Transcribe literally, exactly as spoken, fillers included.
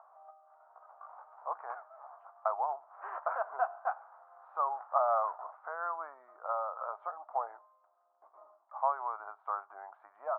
Okay, I won't. So, uh, fairly, uh, at a certain point, Hollywood has started doing C G I.